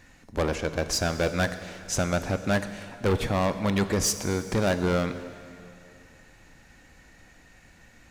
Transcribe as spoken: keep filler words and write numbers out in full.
balesetet szenvednek, szenvedhetnek, de hogyha mondjuk ezt tényleg